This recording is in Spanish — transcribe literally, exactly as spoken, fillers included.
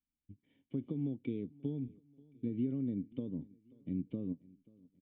Fue como que, ¡pum!, le dieron en todo, en todo.